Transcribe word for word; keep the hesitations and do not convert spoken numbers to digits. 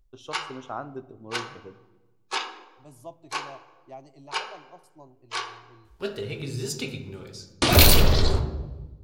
الشخص مش عند التكنولوجيا كده. بالظبط كده، يعني اللي عمل اصلا ال What the heck is this ticking noise?